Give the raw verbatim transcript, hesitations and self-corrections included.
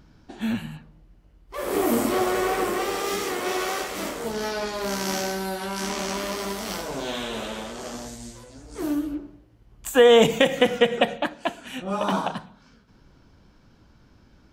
C.